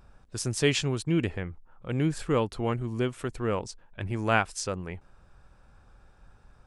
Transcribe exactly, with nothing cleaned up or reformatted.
The sensation was new to him, a new thrill to one who lived for thrills, and he laughed suddenly.